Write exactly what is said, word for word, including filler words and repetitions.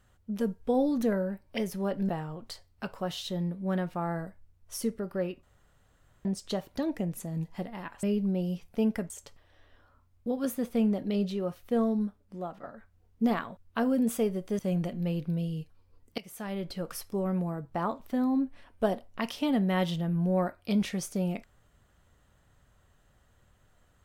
The boulder is what about a question one of our super great friends, Jeff Duncanson, had asked. Made me think of what was the thing that made you a film lover? Now, I wouldn't say that the thing that made me excited to explore more about film, but I can't imagine a more interesting